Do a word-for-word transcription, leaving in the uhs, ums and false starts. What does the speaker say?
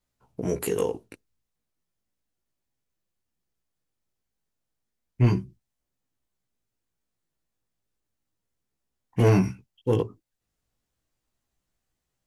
思うけど。うん。うん。そう。